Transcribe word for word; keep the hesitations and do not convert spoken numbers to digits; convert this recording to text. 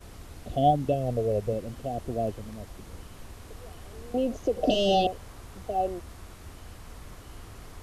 calm down a little bit and capitalize on the next one. Needs to calm down.